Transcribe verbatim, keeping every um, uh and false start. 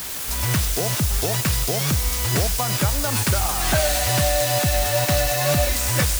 Op, op, op, op aan Gangnam Style. Hey, sexy